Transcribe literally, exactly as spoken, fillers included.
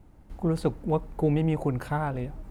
กูรู้สึกว่ากูไม่มีคุณค่าเลย